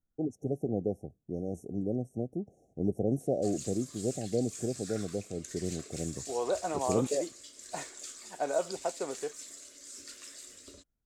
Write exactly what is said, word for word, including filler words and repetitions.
مشكلة في النضافة، يعني أنا س اللي أنا سمعته إن فرنسا أو باريس بالذات عندها مشكلة في موضوع النضافة والفيران والكلام ده، والله أنا ما الكلام أعرفش ده ليه. أنا قبل حتى ما أسافر